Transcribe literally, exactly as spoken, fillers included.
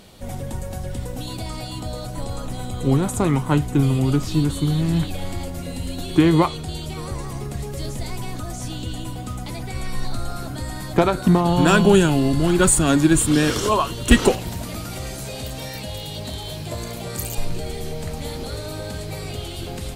お野菜も入ってるのも嬉しいですね。では、いただきます。名古屋を思い出す味ですね。うわ、結構。